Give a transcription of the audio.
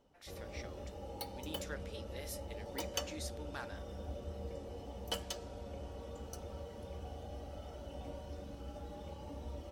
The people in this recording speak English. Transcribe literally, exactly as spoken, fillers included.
Threshold. We need to repeat this in a reproducible manner.